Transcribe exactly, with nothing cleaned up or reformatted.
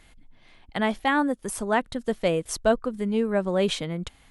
And I found that the Select of the Faith spoke of the new revelation in